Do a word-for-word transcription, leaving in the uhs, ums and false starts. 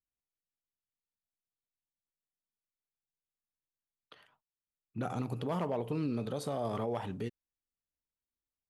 لا، انا كنت بهرب على طول من المدرسة اروح البيت.